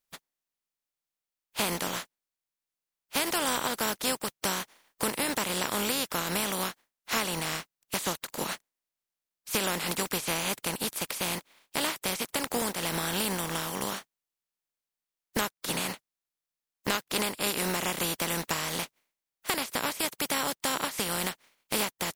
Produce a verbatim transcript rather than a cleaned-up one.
Hentola. Hentolaa alkaa kiukuttaa, kun ympärillä on liikaa melua, hälinää ja sotkua. Silloin hän jupisee hetken itsekseen ja lähtee sitten kuuntelemaan linnunlaulua. Nakkinen. Nakkinen ei ymmärrä riitelyn päälle. Hänestä asiat pitää ottaa asioina ja jättää